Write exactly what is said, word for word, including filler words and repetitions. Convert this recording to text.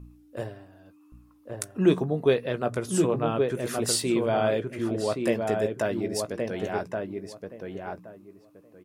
Eh, eh, lui comunque è una persona più riflessiva e più attenta ai dettagli rispetto agli altri.